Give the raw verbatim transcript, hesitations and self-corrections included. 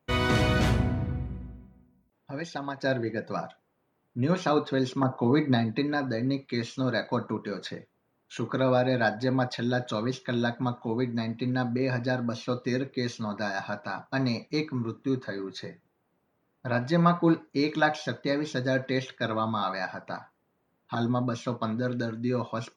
હવે સમાચાર વિગતવાર. ન્યૂ સાઉથ વેલ્સમાં કોવિડ નાઇન્ટીનના દૈનિક કેસનો રેકોર્ડ તૂટ્યો છે. શુક્રવારે રાજ્યમાં છેલ્લા ચોવીસ કલાકમાં કોવિડ નાઇન્ટીનના બે હજાર બસો તેર કેસ નોંધાયા હતા અને એક મૃત્યુ થયું છે. રાજ્યમાં કુલ એક લાખ સત્યાવીસ હજાર ટેસ્ટ કરવામાં આવ્યા હતા. હાલમાં બસો પંદર દર્દીઓ હોસ્પિટલ